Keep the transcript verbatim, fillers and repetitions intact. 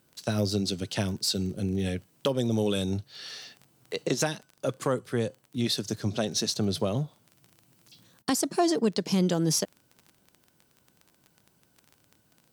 thousands of accounts and, and you know, dobbing them all in. Is that appropriate use of the complaint system as well? I suppose it would depend on the